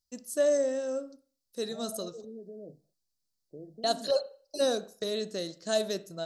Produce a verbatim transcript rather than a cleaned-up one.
It's a peri Ha, masalı. öyle deme. Fairy tale mi? Yapacak bir şey yok. Fairy Tail kaybettin